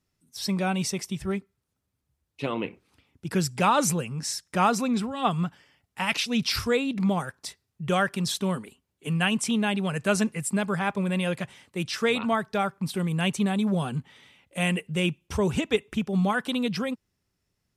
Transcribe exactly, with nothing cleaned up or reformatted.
Singani sixty-three? Tell me. Because Gosling's, Gosling's Rum actually trademarked Dark and Stormy in nineteen ninety-one. It doesn't, it's never happened with any other kind. They trademarked wow. Dark and Stormy in nineteen ninety-one, and they prohibit people marketing a drink